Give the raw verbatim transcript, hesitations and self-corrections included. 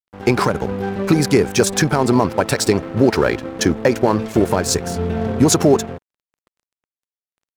Incredible. Please give just two pounds a month by texting WaterAid to eight one four five six. Your support